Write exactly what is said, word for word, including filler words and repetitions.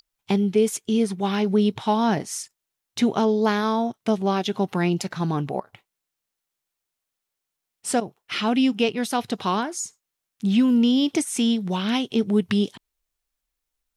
And this is why we pause, to allow the logical brain to come on board. So how do you get yourself to pause? You need to see why it would be